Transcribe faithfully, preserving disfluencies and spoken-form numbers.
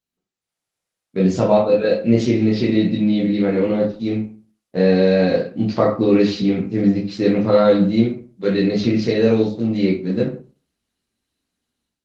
Böyle sabahları neşeli neşeli dinleyebileyim. Hani onu açayım. Ee, mutfakla uğraşayım. Temizlik işlerimi falan halledeyim. Böyle neşeli şeyler olsun diye ekledim.